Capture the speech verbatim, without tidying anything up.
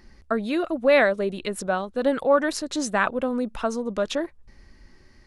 Are you aware, Lady Isabel, that an order such as that would only puzzle the butcher?